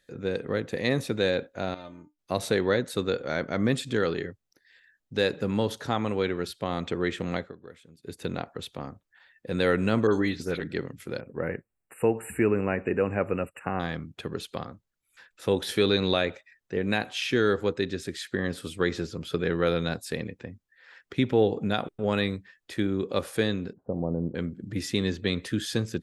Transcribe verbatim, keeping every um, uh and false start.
that right to answer that, um, I'll say right. So that I, I mentioned earlier that the most common way to respond to racial microaggressions is to not respond, and there are a number of reasons that are given for that. Right, folks feeling like they don't have enough time to respond, folks feeling like they're not sure if what they just experienced was racism, so they'd rather not say anything. People not wanting to offend someone and, and be seen as being too sensitive